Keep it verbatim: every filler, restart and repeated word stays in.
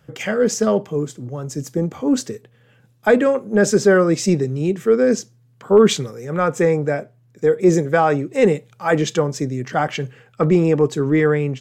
carousel post once it's been posted. I don't necessarily see the need for this personally. I'm not saying that there isn't value in it. I just don't see the attraction of being able to rearrange